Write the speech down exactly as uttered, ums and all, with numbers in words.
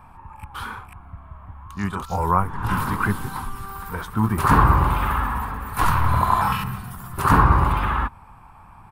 You just... Alright, it's decrypted. Let's do this.